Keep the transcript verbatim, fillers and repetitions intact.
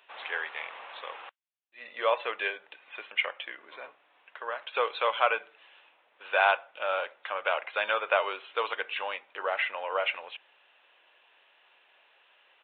scary game. So you also did System Shock two, is that correct? So so how did that uh, come about? Because I know that that was that was like a joint irrational irrational.